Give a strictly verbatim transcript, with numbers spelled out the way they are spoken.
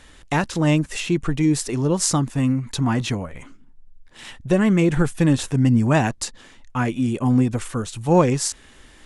At length she produced a little something to my joy. Then I made her finish the minuet, that is only the first voice,